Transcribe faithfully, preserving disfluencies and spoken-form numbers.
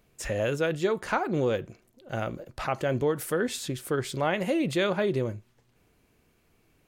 says uh, Joe Cottonwood. Um, popped on board first. He's first in line. Hey, Joe, how you doing?